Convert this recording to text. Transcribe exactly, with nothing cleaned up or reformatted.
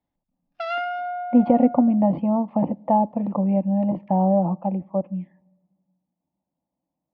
Dicha recomendación fue aceptada por el Gobierno del Estado de Baja California.